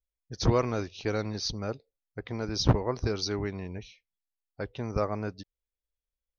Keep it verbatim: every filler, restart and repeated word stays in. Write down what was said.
Yettwarna deg kra n yismal akken ad isfuɣel tirzziwin-inek, akken daɣen ad